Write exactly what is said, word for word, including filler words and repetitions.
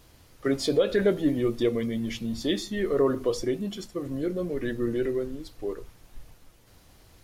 Председатель объявил темой нынешней сессии роль посредничества в мирном урегулировании споров.